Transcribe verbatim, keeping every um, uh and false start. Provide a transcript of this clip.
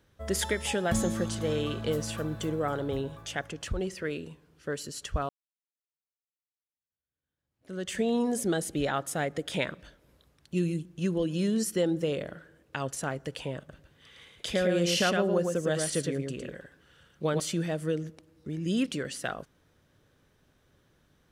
The scripture lesson for today is from Deuteronomy chapter twenty-three, verses twelve. The latrines must be outside the camp. You, you will use them there, outside the camp. Carry, Carry a shovel, shovel with, with the rest, rest of, of your gear. gear. Once you have re- relieved yourself,